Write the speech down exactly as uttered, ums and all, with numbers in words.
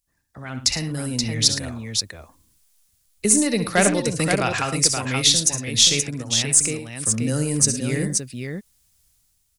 around ten million years ago. years ago. Isn't it incredible Isn't it to think incredible about how these formations have been shaping the landscape for millions of years?